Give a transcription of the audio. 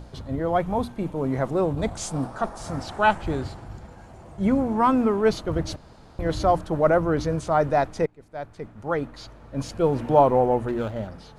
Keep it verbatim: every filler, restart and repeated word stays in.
and you're like most people, you have little nicks and cuts and scratches, you run the risk of exposing yourself to whatever is inside that tick if that tick breaks and spills blood all over your hands.